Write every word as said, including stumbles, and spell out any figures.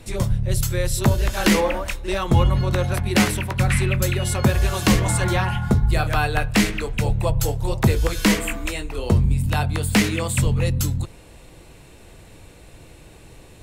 Espeso de calor, de amor, no poder respirar, sofocar si lo bello saber que nos vamos a hallar. Ya va latiendo, poco a poco te voy consumiendo, mis labios fríos sobre tu